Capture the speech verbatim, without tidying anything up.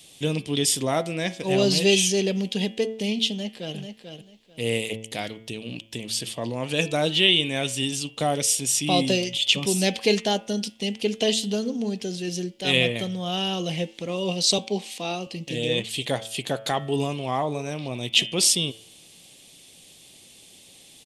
olhando por esse lado, né? Ou realmente, às vezes ele é muito repetente, né, cara? Né, cara? É, cara, tem um, tem, você falou uma verdade aí, né? Às vezes o cara se... se Falta, tipo, nossa, não é porque ele tá há tanto tempo que ele tá estudando muito. Às vezes ele tá é, matando aula, reprova, só por falta, entendeu? É, fica, fica cabulando aula, né, mano? Aí, tipo assim...